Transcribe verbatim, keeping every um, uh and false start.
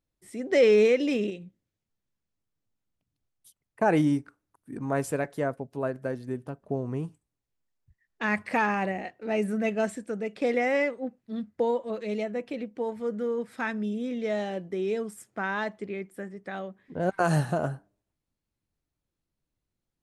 Esse dele. Cara, e. Mas será que a popularidade dele tá como, hein? Ah, cara, mas o negócio todo é que ele é o- um po... ele é daquele povo do família, Deus, pátria, etc e tal.